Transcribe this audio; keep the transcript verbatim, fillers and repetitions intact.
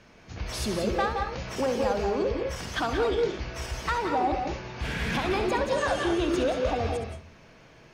许维芳、魏了如、唐丽、艾文，台南将军号音乐节开了。